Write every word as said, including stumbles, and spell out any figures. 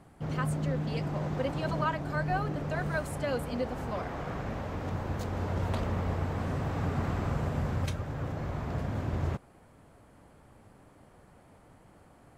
passenger vehicle, but if you have a lot of cargo, the third row stows into the floor.